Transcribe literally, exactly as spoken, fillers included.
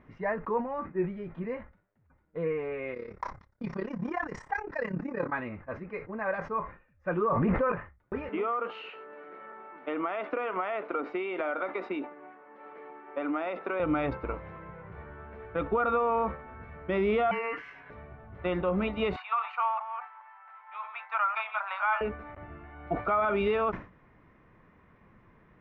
especial como de D J Kire. Eh, y feliz día de San Valentín, hermane. Así que un abrazo, saludos, Víctor. Oye, George, el maestro del maestro, sí, la verdad que sí. El maestro del maestro. Recuerdo mediados del dos mil dieciocho, yo, Víctor Gamer Legal, buscaba videos